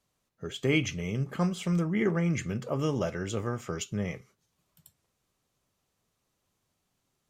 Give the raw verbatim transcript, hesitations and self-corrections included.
Her stage name comes from the rearrangement of the letters of her first name.